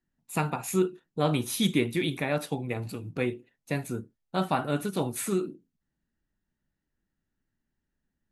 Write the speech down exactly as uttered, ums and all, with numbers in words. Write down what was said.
上把式，然后你七点就应该要冲凉准备这样子。那反而这种是